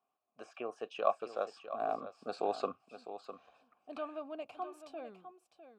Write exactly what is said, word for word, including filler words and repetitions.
the skill set she offers us um, is awesome. Is awesome. And Donovan, when it comes Donovan, to, when it comes to